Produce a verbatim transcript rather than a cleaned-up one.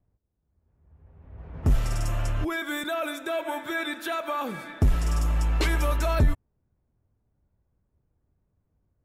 Whipping all this dope up in the chopper. We fuck all you.